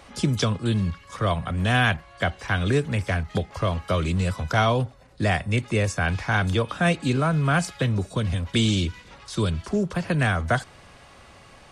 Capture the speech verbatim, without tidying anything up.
คิมจองอึนครองอำนาจกับทางเลือกในการปกครองเกาหลีเหนือของเขาและนิตยสารไทม์ยกให้อีลอนมัสก์เป็นบุคคลแห่งปีส่วนผู้พัฒนาวัค